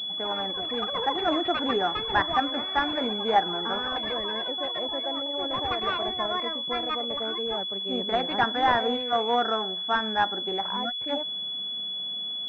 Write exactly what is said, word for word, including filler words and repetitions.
en este momento. Sí, está haciendo mucho frío, va, está empezando el invierno, entonces... Ah, bueno, eso, eso también es bueno saberlo, para saber qué tipo de ropa me tengo que llevar, porque... Sí, traete campera, abrigo, gorro, bufanda, porque las noches...